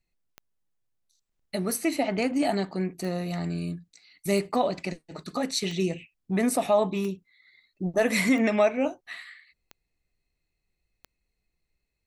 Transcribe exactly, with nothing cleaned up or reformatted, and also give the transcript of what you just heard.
بصي، في اعدادي انا كنت يعني زي القائد كده، كنت قائد شرير بين صحابي، لدرجة ان مرة